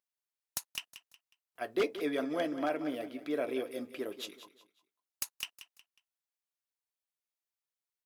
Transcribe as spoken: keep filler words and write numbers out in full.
Adek ewi ang'wen mar mia gi piero ariyo en piero ochiko.